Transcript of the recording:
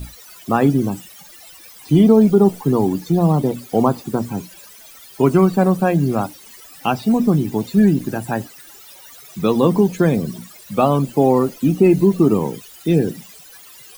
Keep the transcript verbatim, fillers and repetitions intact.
参ります。黄色いブロックの内側でお待ちください。ご乗車の際には、足元にご注意ください。The local train bound for Ikebukuro is